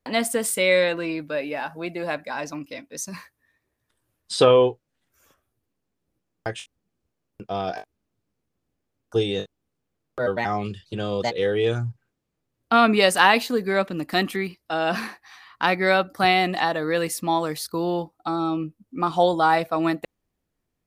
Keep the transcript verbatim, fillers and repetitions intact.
necessarily, but yeah, we do have guys on campus. So, actually, uh, around, you know, the area? Um, yes, I actually grew up in the country. Uh, I grew up playing at a really smaller school. Um, my whole life, I went